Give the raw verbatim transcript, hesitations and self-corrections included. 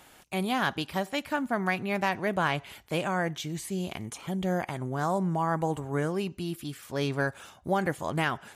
And yeah, because they come from right near that ribeye, they are a juicy and tender and well-marbled, really beefy flavor. Wonderful. Now,